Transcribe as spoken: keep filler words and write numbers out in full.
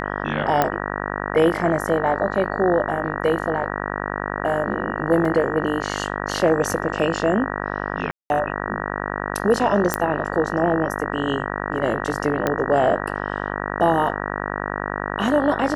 Yeah. Um, they kind of say like, okay, cool. Um, they feel like um, women don't really sh- show reciprocation. Yeah. Um, which I understand. Of course, no one wants to be, you know, just doing all the work. But I don't know. I just